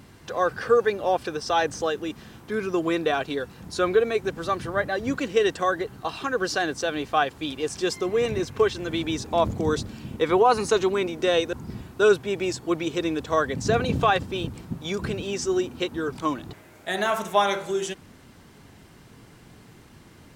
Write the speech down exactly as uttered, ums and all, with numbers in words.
are curving off to the side slightly due to the wind out here. So I'm going to make the presumption right now you could hit a target one hundred percent at seventy-five feet. It's just the wind is pushing the B Bs off course. If it wasn't such a windy day, those B Bs would be hitting the target. seventy-five feet, you can easily hit your opponent. And now for the final conclusion.